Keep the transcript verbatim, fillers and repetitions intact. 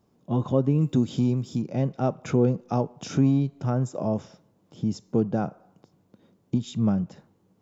according to him he end up throwing out three tonnes of his product each month